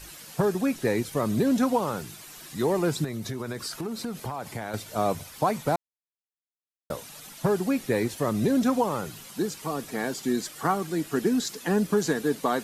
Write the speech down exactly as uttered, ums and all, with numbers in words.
Heard weekdays from noon to one. You're listening to an exclusive podcast of Fight Back. Heard weekdays from noon to one. This podcast is proudly produced and presented by